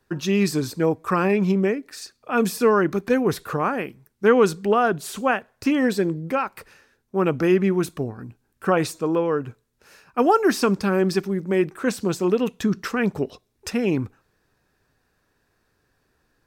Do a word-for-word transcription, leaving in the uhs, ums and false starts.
Jesus no crying he makes? I'm sorry, but there was crying. There was blood, sweat, tears, and guck when a baby was born, Christ the Lord. I wonder sometimes if we've made Christmas a little too tranquil, tame,